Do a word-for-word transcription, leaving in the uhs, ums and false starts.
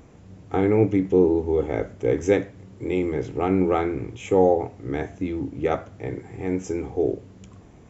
I know people who have the exact name as Run Run Shaw Matthew Yap and Hanson Ho